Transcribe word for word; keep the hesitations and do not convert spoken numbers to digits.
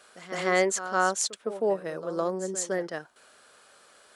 The hands clasped before her were long and slender.